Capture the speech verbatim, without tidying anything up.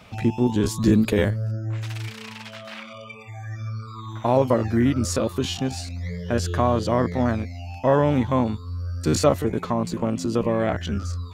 People just didn't care. All of our greed and selfishness has caused our planet, our only home, to suffer the consequences of our actions.